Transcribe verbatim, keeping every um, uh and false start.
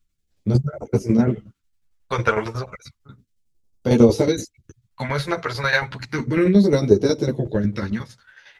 No es nada personal contra los otros. Pero, ¿sabes? Como es una persona ya un poquito, bueno, no es grande, debe tener como cuarenta años.